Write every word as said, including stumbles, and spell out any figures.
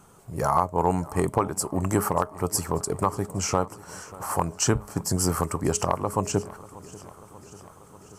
ja, warum PayPal jetzt ungefragt plötzlich WhatsApp-Nachrichten schreibt von Chip, beziehungsweise von Tobias Stadler von Chip.